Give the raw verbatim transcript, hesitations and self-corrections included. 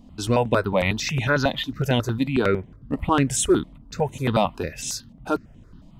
as well, by the way, and she has actually put out a video replying to Swoop, talking about this. Her